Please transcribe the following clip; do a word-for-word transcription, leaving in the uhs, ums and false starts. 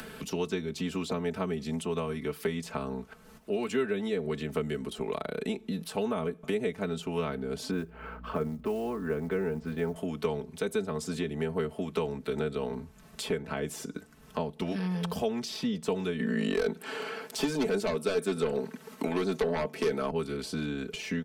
说这个技术上面，他们已经做到一个非常，我觉得人眼我已经分辨不出来了。因从哪边可以看得出来呢？是很多人跟人之间互动，在正常世界里面会互动的那种潜台词，哦，读空气中的语言。其实你很少在这种无论是动画片啊，或者是虚